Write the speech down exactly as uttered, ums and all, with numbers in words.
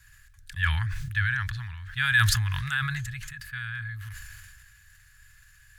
Ja, du är redan på sommarlov. Jag är redan på sommarlov. Nej, men inte riktigt. För jag